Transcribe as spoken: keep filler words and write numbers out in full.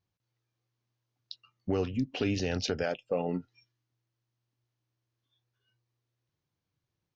Will you please answer that phone?